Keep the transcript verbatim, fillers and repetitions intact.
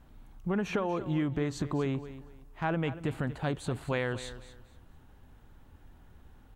We're going to show you basically how to make different types of flares.